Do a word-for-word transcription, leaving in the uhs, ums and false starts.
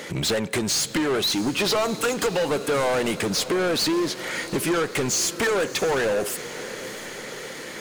and conspiracy, which is unthinkable that there are any conspiracies. If you're a conspiratorial